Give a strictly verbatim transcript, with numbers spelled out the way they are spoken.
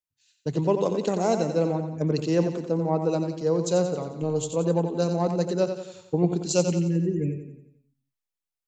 لكن برضه أمريكا إحنا عادي عندنا معادلة أمريكية، ممكن تعمل المعادلة الأمريكية وتسافر، عندنا أستراليا برضه ليها معادلة كده وممكن تسافر ليها.